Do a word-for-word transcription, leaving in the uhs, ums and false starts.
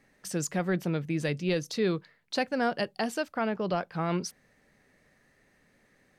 has covered some of these ideas too. Check them out at s f chronicle dot com.